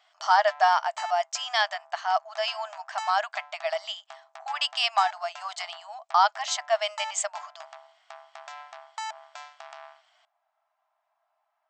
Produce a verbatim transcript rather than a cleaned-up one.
ಭಾರತ ಅಥವಾ ಚೀನಾದಂತಹ ಉದಯೋನ್ಮುಖ ಮಾರುಕಟ್ಟೆಗಳಲ್ಲಿ ಹೂಡಿಕೆ ಮಾಡುವ ಯೋಜನೆಯು ಆಕರ್ಷಕವೆಂದೆನಿಸಬಹುದು.